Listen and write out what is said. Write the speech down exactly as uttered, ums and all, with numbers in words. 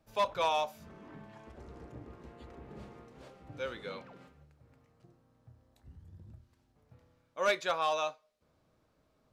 Fuck off. There we go. Alright, Jahala.